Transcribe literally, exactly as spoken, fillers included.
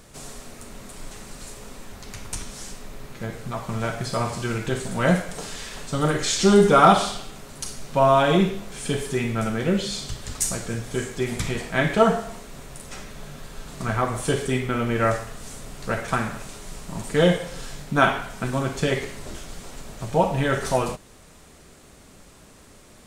Okay, not going to let me, so I'll have to do it a different way. So I'm going to extrude that by fifteen millimeters. Type in fifteen, hit enter, and I have a fifteen millimeter rectangle. Okay, now I'm going to take a button here called